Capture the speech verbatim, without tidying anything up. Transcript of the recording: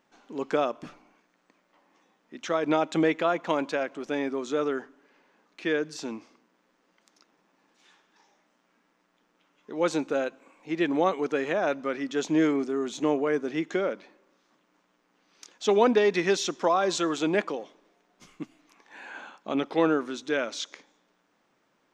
look up. He tried not to make eye contact with any of those other kids, and it wasn't that he didn't want what they had, but he just knew there was no way that he could. So one day, to his surprise, there was a nickel on the corner of his desk.